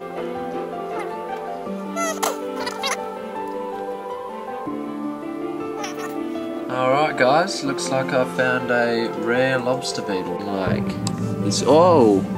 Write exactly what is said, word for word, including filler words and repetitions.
Alright guys, looks like I found a rare lobster beetle. Like, it's, oh!